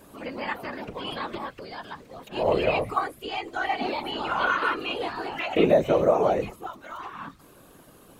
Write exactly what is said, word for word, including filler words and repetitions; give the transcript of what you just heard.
aprender a ser responsables, a cuidar las cosas. Y vive con cien dólares millones. Y le sobró, güey.